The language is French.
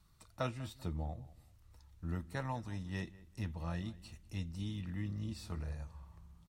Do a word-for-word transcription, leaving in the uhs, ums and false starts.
Ajustement: le calendrier hébraïque est dit lunisolaire.